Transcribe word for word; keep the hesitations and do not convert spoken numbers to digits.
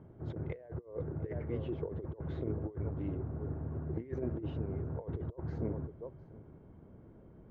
Er der griechisch-orthodoxen wurden die wesentlichen orthodoxen